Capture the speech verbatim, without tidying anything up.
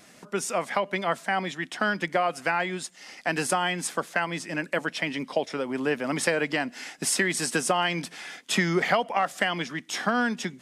Purpose of helping our families return to God's values and designs for families in an ever-changing culture that we live in. Let me say that again. The series is designed to help our families return to